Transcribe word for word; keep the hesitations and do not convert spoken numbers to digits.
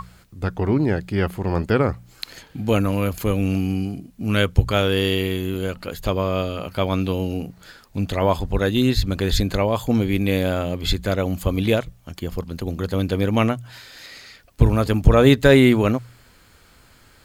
da Coruña, aquí a Formentera. Bueno, fue un, una época de... Estaba acabando un, un trabajo por allí, me quedé sin trabajo, me vine a visitar a un familiar, aquí a Formentera, concretamente a mi hermana, por una temporadita y bueno,